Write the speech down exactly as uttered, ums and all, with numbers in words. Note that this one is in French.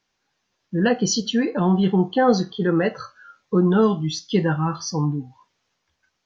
Le lac est situé à environ quinze kilomètres au nord du Skeiðarársandur.